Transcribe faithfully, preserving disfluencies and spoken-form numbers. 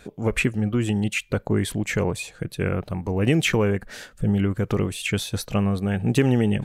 Вообще в «Медузе» нечто такое и случалось, хотя там был один человек, фамилию которого сейчас вся страна знает, но тем не менее.